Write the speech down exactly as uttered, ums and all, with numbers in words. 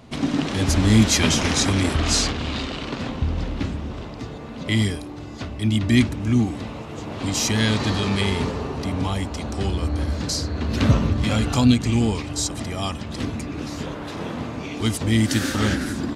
That's nature's resilience. Here, in the big blue, we share the domain of the mighty polar bears, the iconic lords of the Arctic. We've bated breath